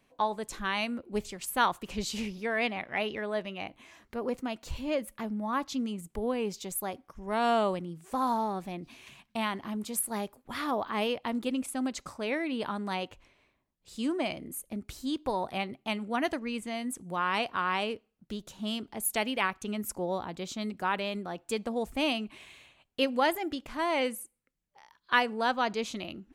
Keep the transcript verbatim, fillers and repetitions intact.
all the time with yourself because you're in it, right? You're living it. But with my kids, I'm watching these boys just like grow and evolve. And, and I'm just like, wow, I, I'm getting so much clarity on like humans and people. And, and one of the reasons why I became, I studied acting in school, auditioned, got in, like did the whole thing. It wasn't because I love auditioning.